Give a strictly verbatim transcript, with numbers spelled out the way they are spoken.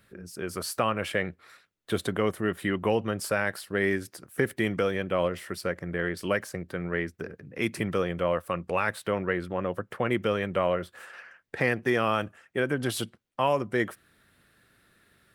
is, is astonishing. Just to go through a few, Goldman Sachs raised fifteen billion dollars for secondaries. Lexington raised an eighteen billion dollars fund. Blackstone raised one over twenty billion dollars. Pantheon, you know, they're just all the big